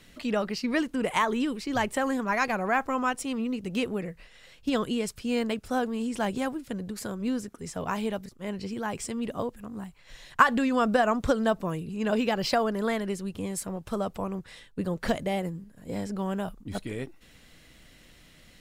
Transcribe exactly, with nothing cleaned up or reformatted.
though, because she really threw the alley-oop. She like telling him, like, I got a rapper on my team and you need to get with her. He on E S P N, they plug me. He's like, yeah, we finna do something musically. So I hit up his manager. He like, send me the open. I'm like, I do you one better. I'm pulling up on you. You know, he got a show in Atlanta this weekend, so I'm gonna pull up on him. We gonna cut that, and yeah, it's going up. You scared?